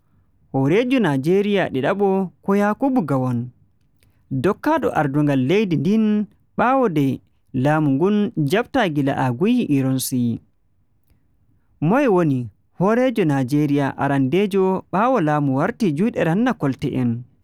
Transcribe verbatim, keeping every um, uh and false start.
Horeejo Najeriya ɗiɗaɓo ko Yakubu Gowon, dokkaaɗo ardungal leydi ndin ɓaawo nde laamu ngun jaɓtaa gila Aguiyi Ironsi. Moye woni horeejo Najeriya arandeejo ɓaawo laamu wartii juuɗe Ranna Kolte'en?